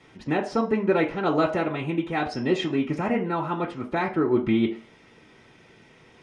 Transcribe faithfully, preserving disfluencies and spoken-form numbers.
And that's something that I kind of left out of my handicaps initially because I didn't know how much of a factor it would be.